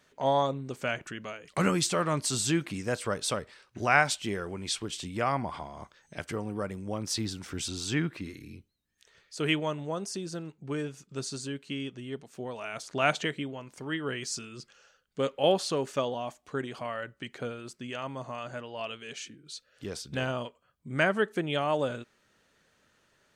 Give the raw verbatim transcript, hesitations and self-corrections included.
on the factory bike. Oh, no, he started on Suzuki. That's right. Sorry. Last year, when he switched to Yamaha, after only riding one season for Suzuki. So he won one season with the Suzuki the year before last. Last year, he won three races, but also fell off pretty hard because the Yamaha had a lot of issues. Yes, it did. Now, Maverick Viñales